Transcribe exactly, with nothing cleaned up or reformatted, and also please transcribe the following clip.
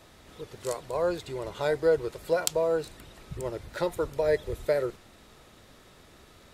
with the drop bars? Do you want a hybrid with the flat bars? Do you want a comfort bike with fatter